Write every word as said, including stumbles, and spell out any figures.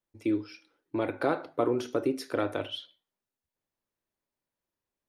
distintius, marcat per uns petits cràters.